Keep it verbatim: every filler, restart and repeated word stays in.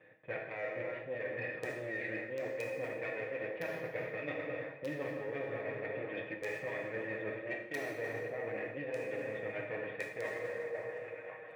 Stupéfiants et noyés aussi et environ une dizaine de consommateurs du secteur.